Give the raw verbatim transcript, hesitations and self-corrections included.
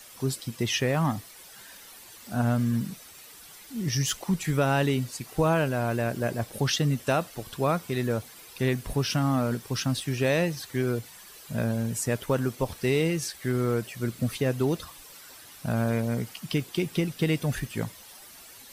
cause qui t'est chère. Euh, jusqu'où tu vas aller? C'est quoi la, la, la, la prochaine étape pour toi? Quel est le, quel est le prochain, le prochain sujet? Est-ce que euh, c'est à toi de le porter? Est-ce que tu veux le confier à d'autres? euh, quel, quel, quel est ton futur?